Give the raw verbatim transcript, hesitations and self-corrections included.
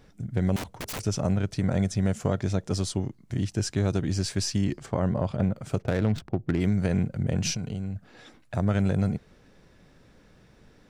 Wenn man noch kurz auf das andere Thema eingeht, Sie haben ja vorher gesagt, also so wie ich das gehört habe, ist es für Sie vor allem auch ein Verteilungsproblem, wenn Menschen in ärmeren Ländern